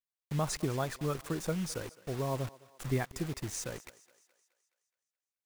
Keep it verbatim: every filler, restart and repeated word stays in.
The muscular likes work for its own sake, or rather, for the activity's sake.